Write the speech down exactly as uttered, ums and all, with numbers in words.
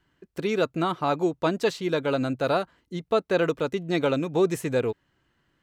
ತ್ರಿರತ್ನ ಹಾಗೂ ಪಂಚಶೀಲಗಳ ನಂತರ ಇಪ್ಪತ್ತೆರೆಡು ಪ್ರತಿಜ್ಞೆಗಳನ್ನು ಬೋಧಿಸಿದರು.